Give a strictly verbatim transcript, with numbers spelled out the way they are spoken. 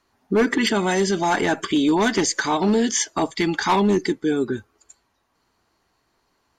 Möglicherweise war er Prior des Karmels auf dem Karmelgebirge.